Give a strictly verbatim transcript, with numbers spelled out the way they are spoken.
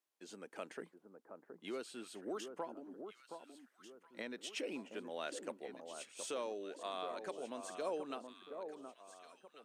is in the country. U S is the worst problem, and it's changed in the last couple of months. So uh, a couple of months ago, not